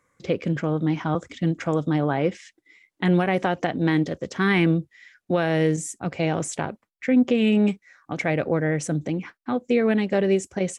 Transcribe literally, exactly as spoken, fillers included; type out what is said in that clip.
take control of my health, control of my life. And what I thought that meant at the time was, okay, I'll stop drinking. I'll try to order something healthier when I go to these places.